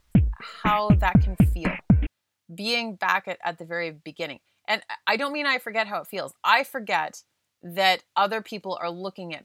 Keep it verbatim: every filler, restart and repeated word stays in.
how that can feel. Being back at, at the very beginning. And I don't mean I forget how it feels. I forget that other people are looking at